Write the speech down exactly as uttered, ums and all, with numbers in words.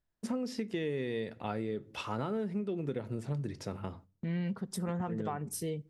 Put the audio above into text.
상식에 아예 반하는 행동들을 하는 사람들 있잖아. 음, 그치. 그런 사람들 예를 들면 많지.